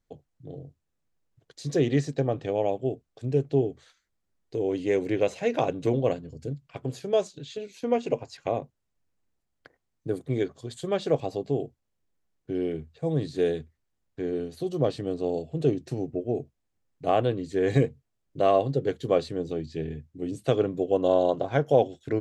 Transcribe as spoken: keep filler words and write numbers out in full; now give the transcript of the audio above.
어, 뭐 진짜 일 있을 때만 대화를 하고. 근데 또 또 이게 우리가 사이가 안 좋은 건 아니거든. 가끔 술 마시 술 마시러 같이 가. 근데 웃긴 게 그 술 마시러 가서도 그 형은 이제 그 소주 마시면서 혼자 유튜브 보고, 나는 이제 나 혼자 맥주 마시면서 이제 뭐 인스타그램 보거나 나 할 거 하고